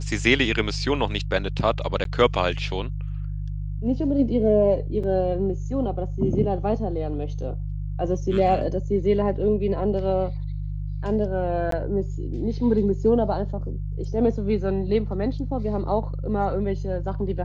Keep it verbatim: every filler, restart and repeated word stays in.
dass die Seele ihre Mission noch nicht beendet hat, aber der Körper halt schon. Nicht unbedingt ihre, ihre Mission, aber dass die Seele halt weiter lernen möchte. Also dass die, Lehr- dass die Seele halt irgendwie eine andere, andere Miss- nicht unbedingt Mission, aber einfach, ich stelle mir so wie so ein Leben von Menschen vor. Wir haben auch immer irgendwelche Sachen, die wir